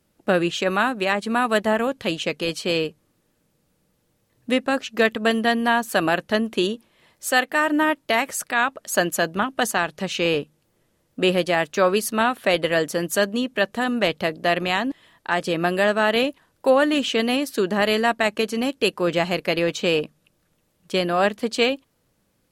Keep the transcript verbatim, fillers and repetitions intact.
ભવિષ્યમાં વ્યાજમાં વધારો થઈ શકે છે. વિપક્ષ ગઠબંધનના સમર્થનથી સરકારના ટેક્સ કાપ સંસદમાં પસાર થશે. બે હજાર ચોવીસમાં ફેડરલ સંસદની પ્રથમ બેઠક દરમિયાન આજે મંગળવારે કોઅલિશને સુધારેલા પેકેજને ટેકો જાહેર કર્યો છે, જેનો અર્થ છે